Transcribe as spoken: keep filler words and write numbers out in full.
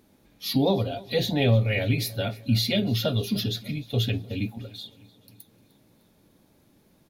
Su obra es neorrealista y se han usado sus escritos en películas.